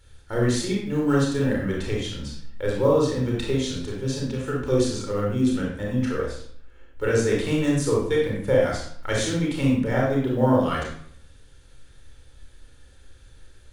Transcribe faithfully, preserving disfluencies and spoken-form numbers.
I received numerous dinner invitations, as well as invitations to visit different places of amusement and interest, but as they came in so thick and fast, I soon became badly demoralized